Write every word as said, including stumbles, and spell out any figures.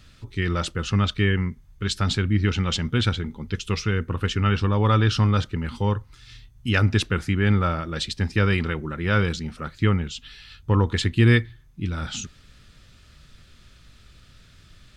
que las personas que prestan servicios en las empresas en contextos eh, profesionales o laborales son las que mejor y antes perciben la, la existencia de irregularidades, de infracciones, por lo que se quiere, y las